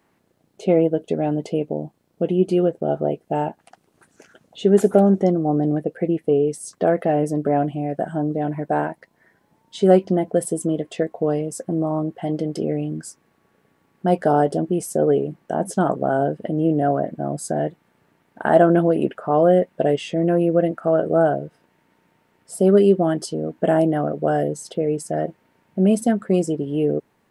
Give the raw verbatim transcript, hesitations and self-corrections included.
Terry looked around the table. What do you do with love like that? She was a bone-thin woman with a pretty face, dark eyes, and brown hair that hung down her back. She liked necklaces made of turquoise and long pendant earrings. My God, don't be silly. That's not love, and you know it, Mel said. I don't know what you'd call it, but I sure know you wouldn't call it love. Say what you want to, but I know it was, Terry said. It may sound crazy to you,